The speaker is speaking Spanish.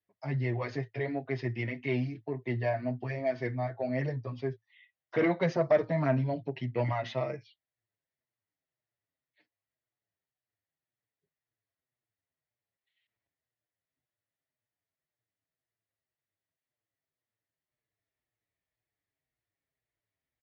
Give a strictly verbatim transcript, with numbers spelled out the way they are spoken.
ah, llegó a ese extremo que se tiene que ir porque ya no pueden hacer nada con él. Entonces, creo que esa parte me anima un poquito más, ¿sabes?